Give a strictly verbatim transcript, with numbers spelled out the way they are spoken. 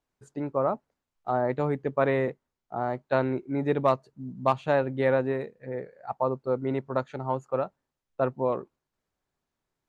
Testing করা। এটা হইতে পারে একটা নিজের বাসার গ্যারাজে আপাতত মিনি প্রোডাকশন হাউস করা, তারপর